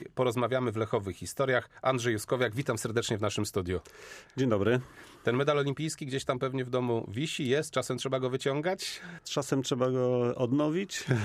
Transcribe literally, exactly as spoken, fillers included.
porozmawiamy w Lechowych Historiach. Andrzej Juskowiak, witam serdecznie w naszym studiu. Dzień dobry. Ten medal olimpijski gdzieś tam pewnie w domu wisi, jest, czasem trzeba go wyciągać? Czasem trzeba go odnowić.